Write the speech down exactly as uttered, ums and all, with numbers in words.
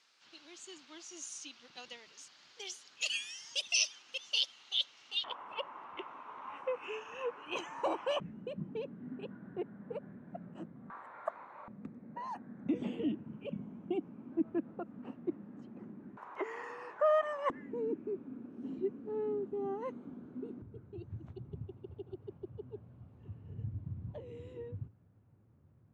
Wait, where's his, where's his secret? Oh, there it is. There's... Oh, God.